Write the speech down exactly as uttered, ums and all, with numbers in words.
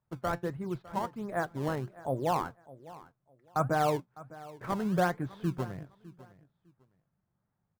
the fact that he was talking at length a lot about coming back as Superman.